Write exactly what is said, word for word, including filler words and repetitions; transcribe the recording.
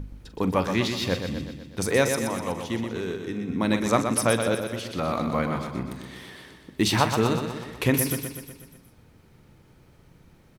und war richtig happy. Das erste Mal, glaube ich, in meiner gesamten Zeit als Wichtler an Weihnachten. Ich hatte, kennst du...